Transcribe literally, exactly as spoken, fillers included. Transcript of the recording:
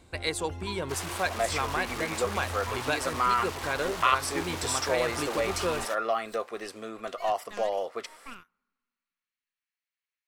S O P yang bersifat selamat dan cermat melibatkan tiga perkara berangkumi pemakaian pelitup muka.